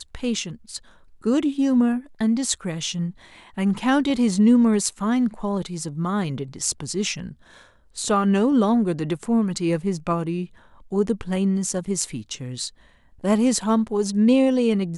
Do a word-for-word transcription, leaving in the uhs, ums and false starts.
patience, good humour, and discretion, and counted his numerous fine qualities of mind and disposition, saw no longer the deformity of his body or the plainness of his features, that his hump was merely an